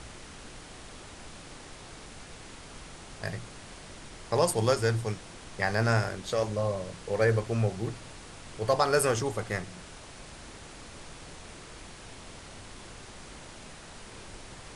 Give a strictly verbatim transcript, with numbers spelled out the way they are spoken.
يعني خلاص والله زي الفل. يعني انا ان شاء الله قريب اكون موجود، وطبعا لازم اشوفك يعني.